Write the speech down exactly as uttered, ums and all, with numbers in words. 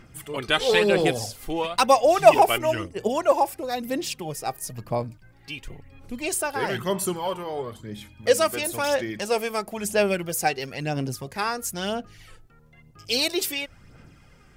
Und das stellt oh. euch jetzt vor. Aber ohne Hoffnung, ohne Hoffnung, einen Windstoß abzubekommen. Dito. Du gehst da rein. Du kommst zum Auto auch noch nicht. Ist auf, jeden Fall, ist auf jeden Fall ein cooles Level, weil du bist halt im Inneren des Vulkans, ne? Ähnlich wie